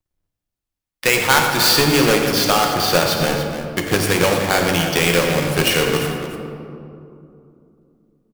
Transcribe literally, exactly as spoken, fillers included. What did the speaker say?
They have to simulate the stock assessment because they don't have any data on fish over